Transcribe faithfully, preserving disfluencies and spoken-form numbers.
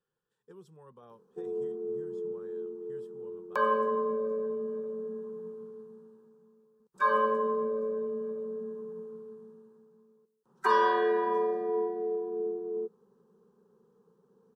It was more about, hey, here, here's who I am. Here's who I'm about.